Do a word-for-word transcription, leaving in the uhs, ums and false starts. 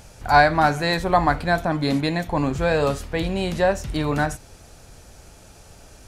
Además de eso, la máquina también viene con uso de dos peinillas y unas